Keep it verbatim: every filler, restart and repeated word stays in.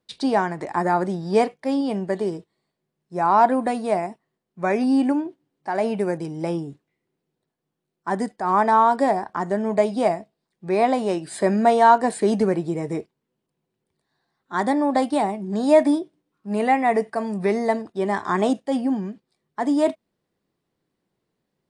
சிருஷ்டியானது, அதாவது இயற்கை என்பது யாருடைய வழியிலும் தலையிடுவதில்லை. அது தானாக அதனுடைய வேலையை செம்மையாக செய்து வருகிறது. அதனுடைய நியதி, நிலநடுக்கம், வெள்ளம் என அனைத்தையும் அது ஏற்